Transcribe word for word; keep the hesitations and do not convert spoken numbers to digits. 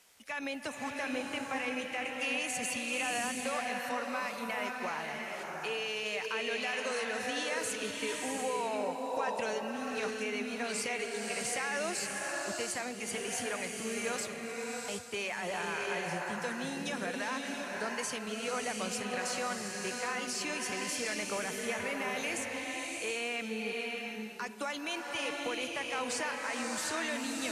Justamente para evitar que se siguiera dando en forma inadecuada. Eh, a lo largo de los días este, hubo cuatro niños que debieron ser ingresados. Ustedes saben que se le hicieron estudios este, a, la, a los distintos niños, ¿verdad? Donde se midió la concentración de calcio y se le hicieron ecografías renales. Eh, actualmente, por esta causa, hay un solo niño